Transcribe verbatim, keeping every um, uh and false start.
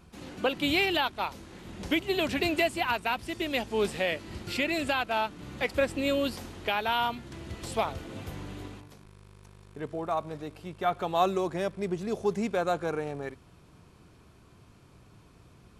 बल्कि ये इलाका बिजली लोडशेडिंग जैसे आज़ाब से भी महफूज है। शिरीन ज़ादा, एक्सप्रेस न्यूज़, कालाम, स्वाद। रिपोर्ट आपने देखी, क्या कमाल लोग हैं, अपनी बिजली खुद ही पैदा कर रहे हैं। मेरी